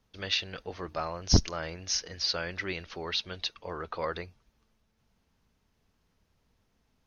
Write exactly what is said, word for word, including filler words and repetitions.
Transmission over balanced lines in sound reinforcement or recording.